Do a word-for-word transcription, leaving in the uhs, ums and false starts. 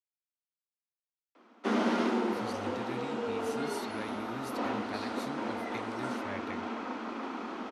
His literary pieces were used in collections of English writing.